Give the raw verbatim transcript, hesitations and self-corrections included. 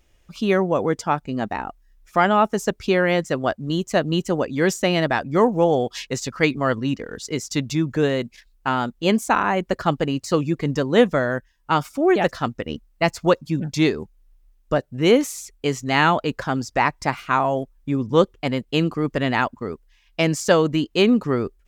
hear what we're talking about. Front office appearance and what Mita, Mita, what you're saying about your role is to create more leaders, is to do good um, inside the company so you can deliver uh, for yes. the company. That's what you yeah. do. But this is now, it comes back to how you look at an in-group and an out-group. And so the in-group